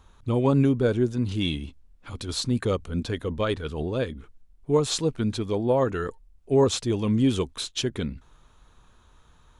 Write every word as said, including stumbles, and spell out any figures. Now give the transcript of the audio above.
No one knew better than he how to sneak up and take a bite at a leg, or slip into the larder, or steal a Muzhok's chicken.